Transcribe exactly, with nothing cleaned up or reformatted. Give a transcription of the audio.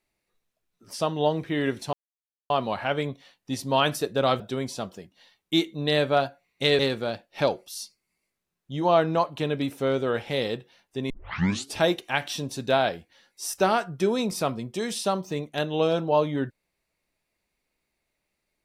some long period of time or having this mindset that I'm doing something, it never, ever helps. You are not going to be further ahead than if you take action today. Start doing something. Do something and learn while you're